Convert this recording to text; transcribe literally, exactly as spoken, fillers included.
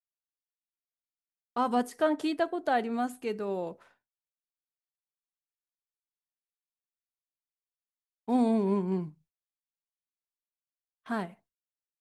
あ、バチカン聞いたことありますけど、うんうんうんうん。はい。